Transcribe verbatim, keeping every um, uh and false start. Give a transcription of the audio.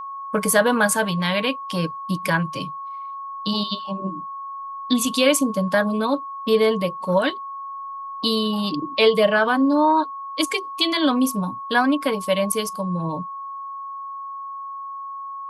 porque sabe más a vinagre que picante. Y, y si quieres intentar uno, pide el de col y el de rábano, es que tienen lo mismo. La única diferencia es como